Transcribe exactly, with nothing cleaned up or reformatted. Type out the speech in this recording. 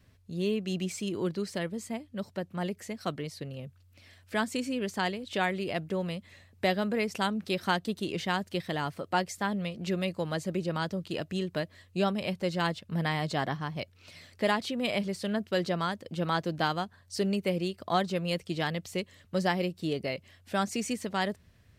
ये BBC Urdu service है। नुखबत मलिक से खबरें सुनिए। फ्रांसीसी रसाले चार्ली एब्डो में पैगम्बर इस्लाम के खाके की इशाअत के खिलाफ पाकिस्तान में जुमे को मजहबी जमातों की अपील पर यौम एहतजाज मनाया जा रहा है। कराची में अहले सुन्नत वल जमात, जमात उद दावा, सुन्नी तहरीक और जमीयत की जानिब से मुजाहरे किए गए। फ्रांसीसी सफारत